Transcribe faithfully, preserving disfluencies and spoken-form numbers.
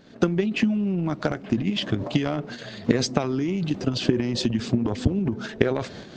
Também tinha uma característica que a, esta lei de transferência de fundo a fundo, ela